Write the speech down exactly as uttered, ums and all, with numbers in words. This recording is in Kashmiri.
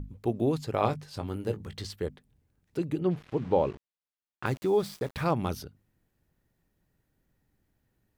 بہٕ گوس راتھ سمندر بٔٹھس پیٹھ تہٕ گِندُم فٹ بال۔ اتہِ اوس سیٹھاہ مزٕ۔